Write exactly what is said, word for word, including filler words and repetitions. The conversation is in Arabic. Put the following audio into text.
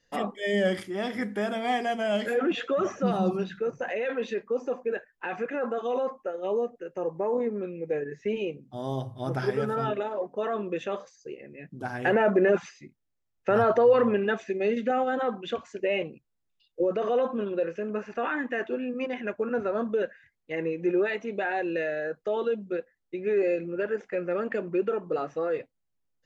اه. يا اخي يا اخي انت، انا مال انا يا اخي. مش قصة مش قصة هي مش القصة في كده على فكرة، ده غلط غلط تربوي من المدرسين. اه اه، ده المفروض حقيقة ان انا فعلا. لا اقارن بشخص يعني، ده حقيقة. انا بنفسي، ده فانا اطور من نفسي، ماليش دعوة انا بشخص تاني. هو ده غلط من المدرسين. بس طبعا انت هتقول لمين، احنا كنا زمان ب... يعني دلوقتي بقى الطالب يجي المدرس، كان زمان كان بيضرب بالعصاية.